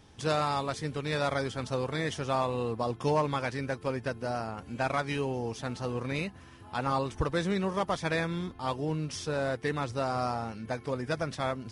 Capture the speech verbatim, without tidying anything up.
A la sintonia de Ràdio Sant Sadurní, això és el Balcó, el magazín d'actualitat de, de Ràdio Sant Sadurní. En els propers minuts repassarem alguns eh, temes d'actualitat. Ens,